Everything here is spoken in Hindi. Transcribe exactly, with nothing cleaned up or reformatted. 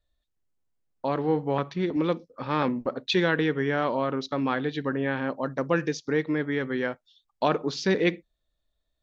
और वो बहुत ही मतलब हाँ ब- अच्छी गाड़ी है भैया, और उसका माइलेज भी बढ़िया है, और डबल डिस्क ब्रेक में भी है भैया। और उससे एक